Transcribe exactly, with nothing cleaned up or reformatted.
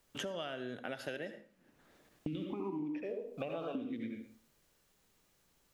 mucho al, al ajedrez? No juego mucho, menos de lo que me...